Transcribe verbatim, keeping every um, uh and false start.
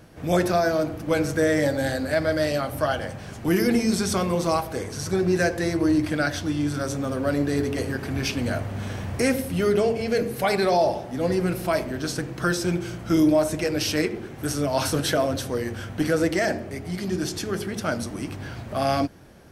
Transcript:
Muay Thai on Wednesday and then M M A on Friday. Well, you're going to use this on those off days. It's going to be that day where you can actually use it as another running day to get your conditioning out. If you don't even fight at all, you don't even fight, you're just a person who wants to get into shape, this is an awesome challenge for you. Because again, you can do this two or three times a week. Um,